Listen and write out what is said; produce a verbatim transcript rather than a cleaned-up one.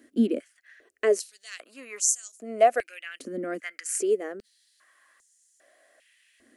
Edith. As for that, you yourself never go down to the North End to see them.